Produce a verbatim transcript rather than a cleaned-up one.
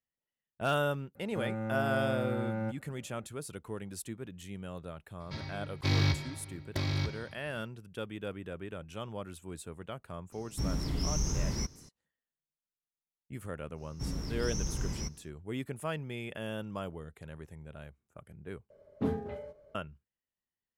Um, anyway, uh, you can reach out to us at according to stupid at gmail dot com, at according to stupid on Twitter, and the www.johnwatersvoiceover.com forward slash podcast. You've heard other ones. They're in the description, too, where you can find me and my work and everything that I fucking do. Done.